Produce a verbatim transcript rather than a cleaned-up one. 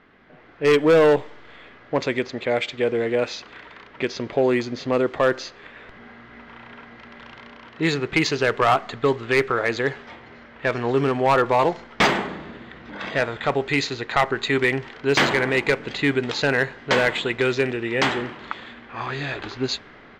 It will, once I get some cash together, I guess, get some pulleys and some other parts. These are the pieces I brought to build the vaporizer. I have an aluminum water bottle. I have a couple pieces of copper tubing. This is going to make up the tube in the center that actually goes into the engine. Oh yeah, does this